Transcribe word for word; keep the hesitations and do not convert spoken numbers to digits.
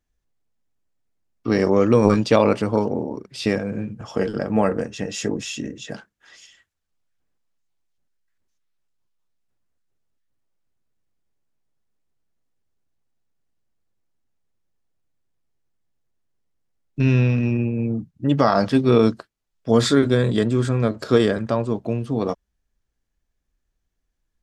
对，我论文交了之后，先回来墨尔本先休息一下。嗯，你把这个博士跟研究生的科研当做工作的，